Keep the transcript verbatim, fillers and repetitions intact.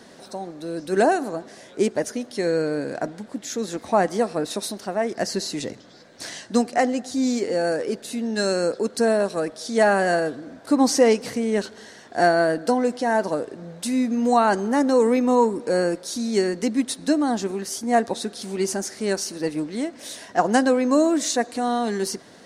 de, de l'œuvre. Et Patrick euh, a beaucoup de choses, je crois, à dire sur son travail à ce sujet. Donc Anne Leckie euh, est une euh, auteure qui a commencé à écrire euh, dans le cadre du mois NaNoWriMo euh, qui euh, débute demain, je vous le signale pour ceux qui voulaient s'inscrire si vous aviez oublié. Alors NaNoWriMo, chacun le sait